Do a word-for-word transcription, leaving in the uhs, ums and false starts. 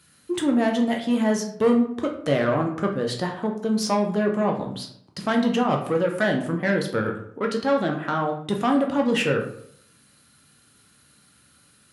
to imagine that he has been put there on purpose to help them solve their problems, to find a job for their friend from Harrisburg, or to tell them how to find a publisher.